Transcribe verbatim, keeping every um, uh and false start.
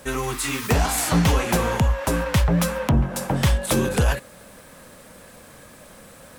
Беру тебя с собою.